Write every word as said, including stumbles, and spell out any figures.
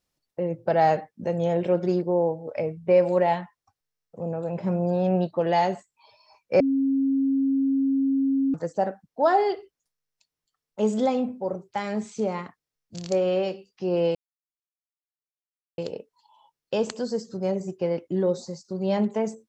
eh, para Daniel, Rodrigo, eh, Débora, bueno, Benjamín, Nicolás, eh, contestar, ¿cuál es la importancia de que eh, estos estudiantes y que los estudiantes